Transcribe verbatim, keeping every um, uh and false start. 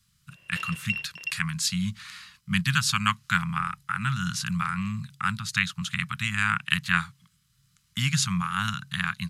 af konflikt, kan man sige. Men det, der så nok gør mig anderledes end mange andre statskundskaber, det er, at jeg ikke så meget er